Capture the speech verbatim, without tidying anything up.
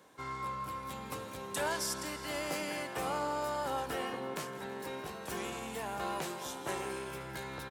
Dusty day dawning, three hours late.